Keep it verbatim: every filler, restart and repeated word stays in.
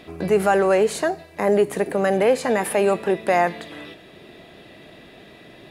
The evaluation and its recommendation F A O prepared